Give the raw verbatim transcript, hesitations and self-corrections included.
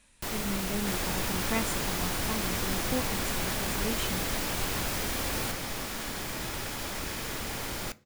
Even then you gotta compress it a lot down the importance of the resolution.